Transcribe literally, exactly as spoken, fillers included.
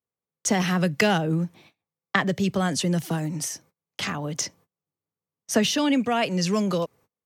to have a go at the people answering the phones. Coward. So Sean in Brighton has rung up